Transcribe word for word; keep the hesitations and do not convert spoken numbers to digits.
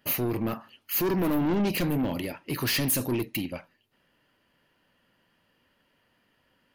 forma formano un'unica memoria e coscienza collettiva.